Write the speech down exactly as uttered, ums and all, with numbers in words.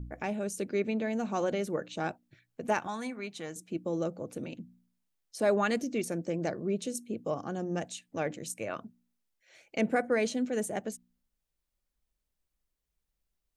I host a Grieving During the Holidays workshop, but that only reaches people local to me. So I wanted to do something that reaches people on a much larger scale. In preparation for this episode,